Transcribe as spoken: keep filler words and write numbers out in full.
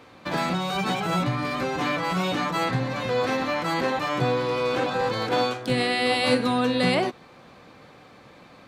Και εγώ λέω